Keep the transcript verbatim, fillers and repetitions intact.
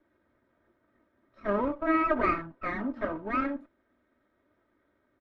土瓜灣港島灣